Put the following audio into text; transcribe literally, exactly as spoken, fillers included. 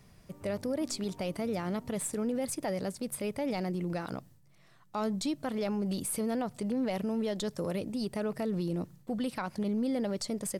Letteratura e civiltà italiana presso l'Università della Svizzera Italiana di Lugano. Oggi parliamo di Se una notte d'inverno un viaggiatore di Italo Calvino, pubblicato nel millenovecentosettantaquattro